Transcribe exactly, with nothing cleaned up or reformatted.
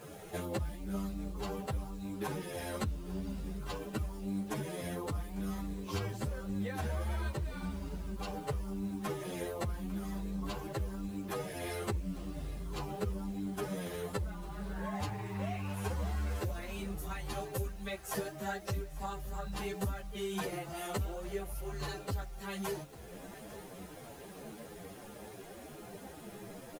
and wine and go down there, go down there, wine and go down there, go down there, wine and go down there, go down there. Wine for your good makes you touch you far from the body, yeah. Oh, you're full of chat and you